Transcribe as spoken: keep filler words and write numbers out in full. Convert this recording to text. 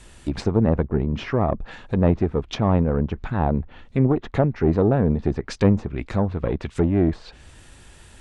Leaves of an evergreen shrub, a native of China and Japan, in which countries alone it is extensively cultivated for use.